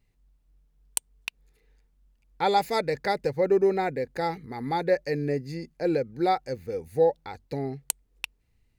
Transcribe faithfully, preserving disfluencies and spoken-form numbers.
alafa ɖeka teƒeɖoɖo na ɖeka mama ɖe ene dzi ele bla eve vɔ atɔ̃.